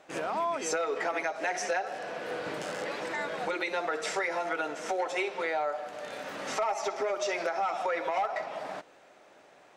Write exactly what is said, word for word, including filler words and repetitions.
Oh, yeah. So coming up next then will be number three hundred forty. We are fast approaching the halfway mark.